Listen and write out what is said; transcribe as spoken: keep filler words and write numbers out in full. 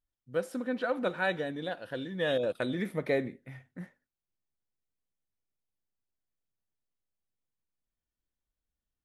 بس ما كانش افضل حاجه يعني، لا خليني خليني في مكاني.